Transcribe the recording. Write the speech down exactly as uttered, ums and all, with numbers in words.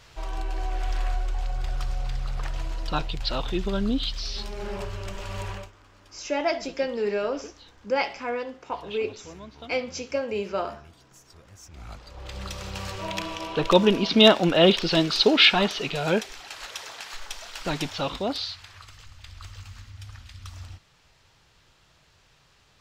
Da gibt's auch überall nichts. Shredded chicken noodles, blackcurrant pork ribs and chicken liver. Der Goblin ist mir, um ehrlich zu sein, so scheißegal. Da gibt's auch was.